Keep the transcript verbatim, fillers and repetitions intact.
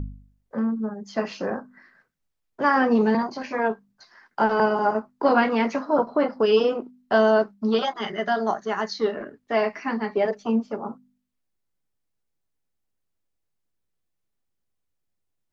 嗯，确实。那你们就是呃过完年之后会回呃爷爷奶奶的老家去再看看别的亲戚吗？